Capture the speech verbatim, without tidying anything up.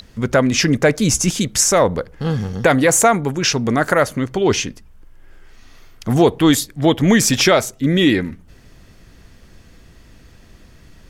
Вы там еще не такие стихи писал бы. Угу. Там я сам бы вышел бы на Красную площадь. Вот, то есть, вот мы сейчас имеем